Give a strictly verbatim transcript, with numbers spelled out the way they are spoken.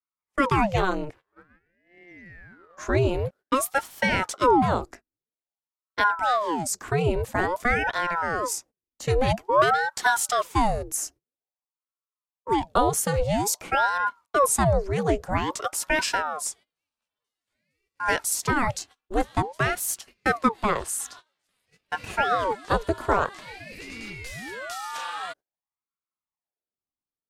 for their young. Cream is the fat in milk, and we use cream from food animals to make many tasty foods. We also use cream in some really great expressions. Let's start with the best of the best, the cream of the crop.